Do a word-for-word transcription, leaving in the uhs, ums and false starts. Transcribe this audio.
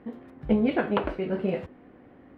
And you don't need to be looking at